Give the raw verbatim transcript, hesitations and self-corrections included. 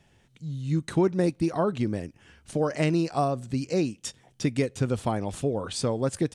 you could make the argument for any of the eight to get to the Final Four. So let's get